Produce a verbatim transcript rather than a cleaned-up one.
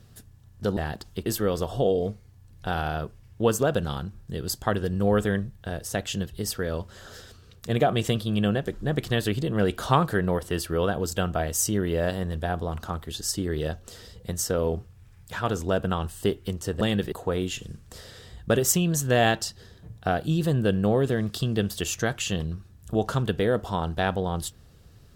the that Israel as a whole uh, was Lebanon. It was part of the northern uh, section of Israel. And it got me thinking, you know, Nebuchadnezzar, he didn't really conquer North Israel. That was done by Assyria, and then Babylon conquers Assyria. And so how does Lebanon fit into the land of equation? But it seems that uh, even the northern kingdom's destruction will come to bear upon Babylon's